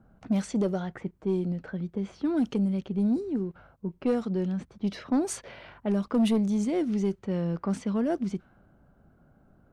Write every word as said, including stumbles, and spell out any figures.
Merci d'avoir accepté notre invitation à Canal Académie, au, au cœur de l'Institut de France. Alors, comme je le disais, vous êtes euh, cancérologue, vous êtes